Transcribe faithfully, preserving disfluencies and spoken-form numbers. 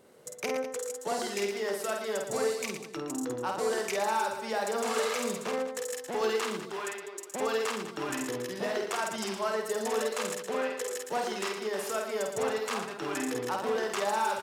Once you lick it, suck it, and put it in. I put it in how I feel, I can hold it in. Hold it in, hold it in. You let it pop, you hold it and hold it in. Once you lick it, suck it, and put it in. I put it in how I